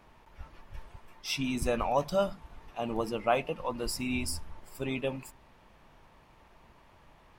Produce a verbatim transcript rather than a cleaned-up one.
She is an author and was a writer on the series "Freedom Fighter".